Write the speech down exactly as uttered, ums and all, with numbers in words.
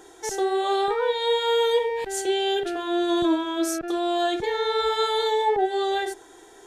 所爱心中所要我